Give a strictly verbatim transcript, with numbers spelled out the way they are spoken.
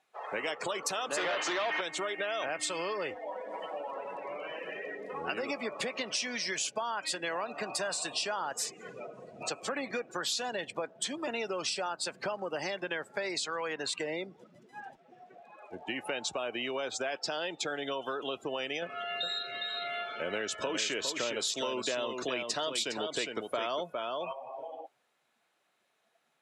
They got Klay Thompson. That's the offense right now. Absolutely. I think if you pick and choose your spots and they're uncontested shots, it's a pretty good percentage, but too many of those shots have come with a hand in their face early in this game. The defense by the U S that time, turning over Lithuania. And there's Pocius trying to slow down Klay Thompson. Will take the foul.